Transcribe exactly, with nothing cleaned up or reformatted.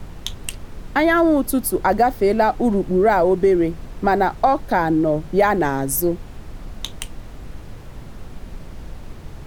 Anyanwụ ụtụtụ agafeela urukpuru a obere, mana ọ ka nọ ya n'azụ.